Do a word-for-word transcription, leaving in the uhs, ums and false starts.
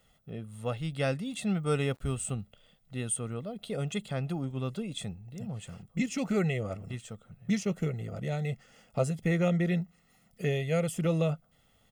e, vahiy geldiği için mi böyle yapıyorsun diye soruyorlar ki önce kendi uyguladığı için, değil mi hocam? Birçok örneği var bunun. Birçok örneği. Birçok örneği var. Yani Hazreti Peygamber'in e, ya Resulallah